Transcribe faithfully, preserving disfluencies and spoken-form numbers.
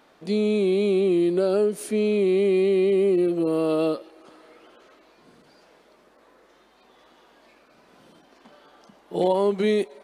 دين فيها وبئس